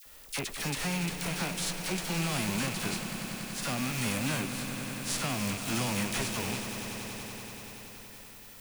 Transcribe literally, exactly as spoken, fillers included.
It contained perhaps eight or nine letters, some mere notes, some long epistle.